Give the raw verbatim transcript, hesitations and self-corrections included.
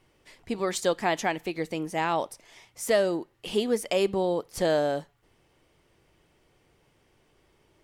people were still kind of trying to figure things out. So he was able to